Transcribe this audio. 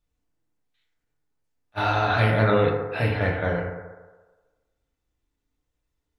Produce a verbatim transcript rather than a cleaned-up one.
ああ、はい、あの、はいはいはい。